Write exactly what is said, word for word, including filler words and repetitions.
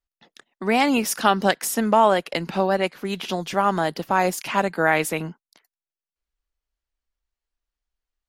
Rani's complex symbolic and poetic regional drama defies categorizing.